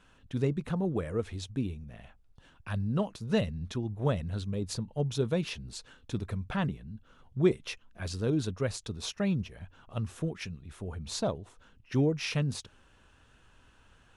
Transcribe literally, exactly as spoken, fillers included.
do they become aware of his being there, and not then till Gwen has made some observations to the companion which, as those addressed to the stranger, unfortunately for himself, George Shenstone